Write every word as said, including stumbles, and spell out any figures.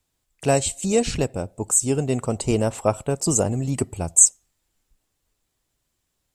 Gleich vier Schlepper bugsieren den Containerfrachter zu seinem Liegeplatz.